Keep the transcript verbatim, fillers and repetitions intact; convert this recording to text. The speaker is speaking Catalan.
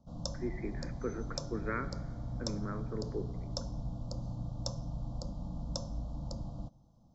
lícits per exposar animals al públic.